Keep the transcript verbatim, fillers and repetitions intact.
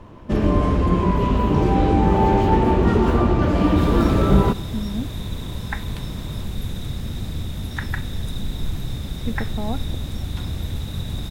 Sí, por favor.